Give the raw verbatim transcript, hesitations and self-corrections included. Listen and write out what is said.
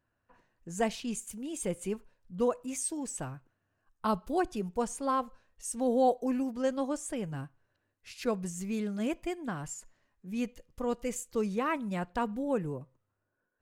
за шість місяців до Ісуса, а потім послав свого улюбленого Сина, щоб звільнити нас від протистояння та болю.